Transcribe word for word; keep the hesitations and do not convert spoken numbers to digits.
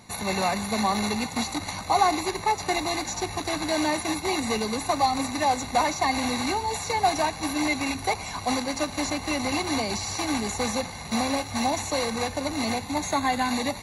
festivali vardı, zamanında gitmiştim. Valla bize birkaç kare böyle çiçek fotoğrafı gönderseniz ne güzel olur. Sabahımız birazcık daha şenlenebiliyor. Şen Ocak bizimle birlikte. Ona da çok teşekkür edelim ve şimdi sözü Melek Mosso'ya bırakalım. Melek Mosso hayranları